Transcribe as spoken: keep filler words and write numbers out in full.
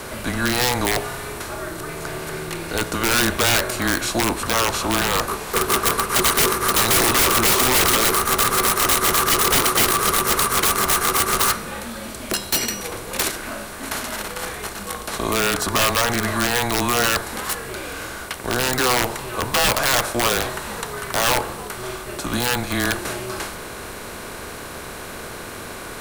degree angle at the very back here. It slopes down, so we're going to angle it up just a little bit. So there, it's about ninety degree angle there. We're going to go about halfway out to the end here.